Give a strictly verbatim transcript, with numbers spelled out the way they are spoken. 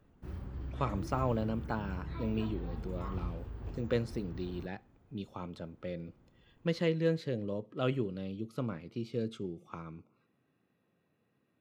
ความเศร้าและน้ำตายังมีอยู่ในตัวเราจึงเป็นสิ่งดีและมีความจำเป็นไม่ใช่เรื่องเชิงลบเราอยู่ในยุคสมัยที่เชื่อชูความ